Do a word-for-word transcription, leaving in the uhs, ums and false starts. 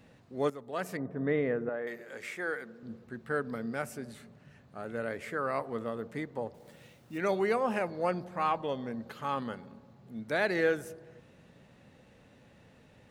was a blessing to me as I share, prepared my message uh, that I share out with other people. You know, we all have one problem in common, and that is